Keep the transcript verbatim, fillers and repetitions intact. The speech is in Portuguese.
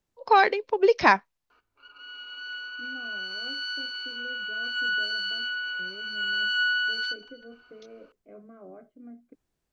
concordo em publicar. Nossa, que legal, que ideia bacana, né? Eu sei que você é uma ótima